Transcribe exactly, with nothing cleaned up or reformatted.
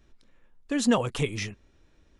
There's no occasion.